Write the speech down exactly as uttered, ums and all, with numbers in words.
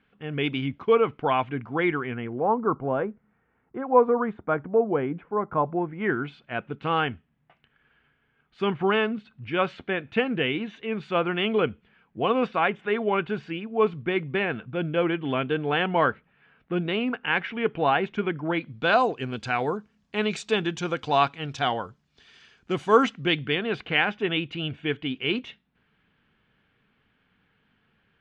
and maybe he could have profited greater in a longer play, it was a respectable wage for a couple of years at the time. Some friends just spent ten days in southern England. One of the sites they wanted to see was Big Ben, the noted London landmark. The name actually applies to the great bell in the tower and extended to the clock and tower. The first Big Ben is cast in eighteen fifty-eight.